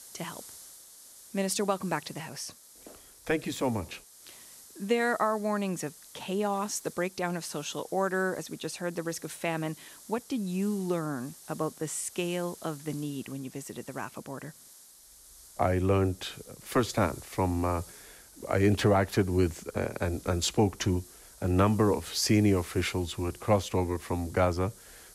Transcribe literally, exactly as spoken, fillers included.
to help. Minister, welcome back to the House. Thank you so much. There are warnings of chaos, the breakdown of social order, as we just heard, the risk of famine. What did you learn about the scale of the need when you visited the Rafah border? I learned firsthand from, uh, I interacted with uh, and, and spoke to a number of senior officials who had crossed over from Gaza